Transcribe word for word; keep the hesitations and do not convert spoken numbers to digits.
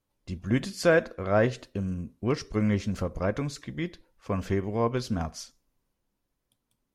Die Blütezeit reicht im ursprünglichen Verbreitungsgebiet von Februar bis März.